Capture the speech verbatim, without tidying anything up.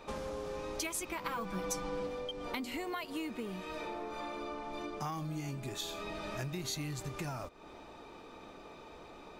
Jessica Albert. And who might you be? I'm Yengus, and this here's the Guard.